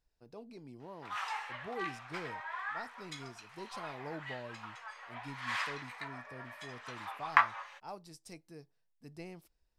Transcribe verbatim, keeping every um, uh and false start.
Don't get me wrong, the boy is good. My thing is, if they try to lowball you and give you thirty-three, thirty-four, thirty-five, I'll just take the, the damn